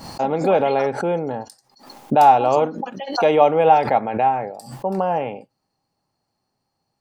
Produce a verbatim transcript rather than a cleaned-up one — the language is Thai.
แล้วมันเกิดอะไรขึ้นนะด่าแล้วแกย้อนเวลากลับมาได้เหรอก็ไม่